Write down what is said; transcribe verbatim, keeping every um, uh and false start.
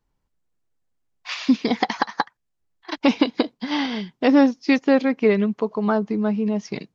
Esos chistes requieren un poco más de imaginación.